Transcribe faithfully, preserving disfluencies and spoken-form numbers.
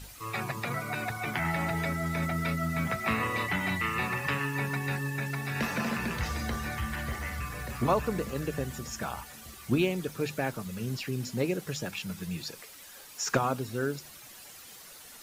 Welcome to In Defense of Ska. We aim to push back on the mainstream's negative perception of the music. Ska deserves